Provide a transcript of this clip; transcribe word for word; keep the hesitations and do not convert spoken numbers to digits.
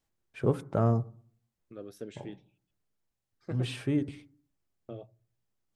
شفت اه. لا بس ده مش فيل. مش فيل. اه.